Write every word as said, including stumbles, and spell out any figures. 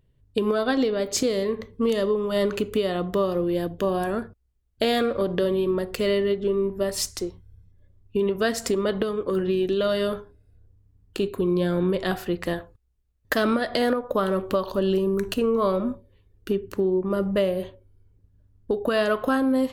I mwaka alip acel mia abongwen ki pyeraboro wiye aboro en odonjo i Makerere University, University ma dong ori loyo ki kunyao me Africa, kama en okwano poko lim ki ngom pi pur maber. Okwero kwanne